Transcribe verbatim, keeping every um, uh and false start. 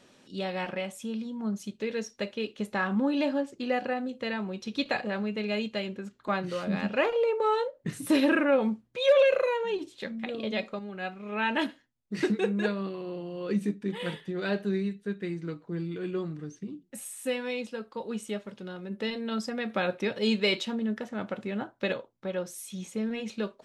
y agarré así el limoncito y resulta que, que estaba muy lejos y la ramita era muy chiquita, era muy delgadita y entonces cuando agarré el limón se rompió la rama y yo caí allá No, como una rana. no, y se te partió. Ah, tú dijiste, te dislocó el, el hombro, ¿sí? Se me dislocó, uy sí, afortunadamente no se me partió y de hecho a mí nunca se me ha partido nada, pero, pero sí se me dislocó